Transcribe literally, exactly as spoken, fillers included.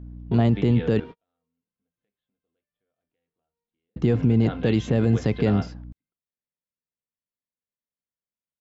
nineteen thirtieth minute thirty-seven seconds.